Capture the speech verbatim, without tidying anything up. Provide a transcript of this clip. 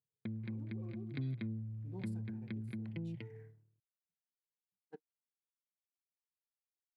Nossa, cara, que forte.